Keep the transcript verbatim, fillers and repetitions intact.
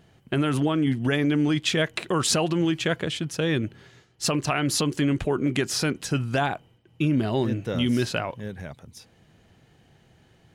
and there's one you randomly check, or seldomly check, I should say, and sometimes something important gets sent to that email, and you miss out. It happens.